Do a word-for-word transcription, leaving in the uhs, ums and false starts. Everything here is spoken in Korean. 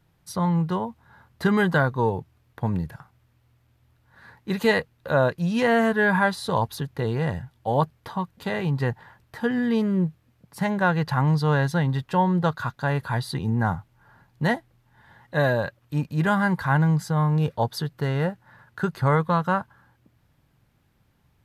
성도 드물다고 봅니다. 이렇게 어, 이해를 할 수 없을 때에 어떻게 이제 틀린 생각의 장소에서 이제 좀 더 가까이 갈 수 있나? 네? 에, 이, 이러한 가능성이 없을 때에 그 결과가